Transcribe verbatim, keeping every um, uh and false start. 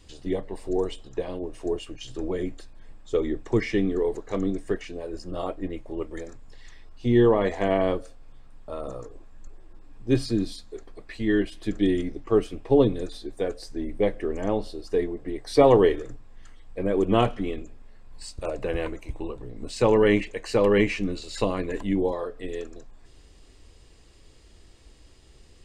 which is the upper force, the downward force, which is the weight. So you're pushing, you're overcoming the friction. That is not in equilibrium. Here I have, uh, this is appears to be the person pulling this. If that's the vector analysis, they would be accelerating, and that would not be in uh, dynamic equilibrium. Acceleration, acceleration is a sign that you are in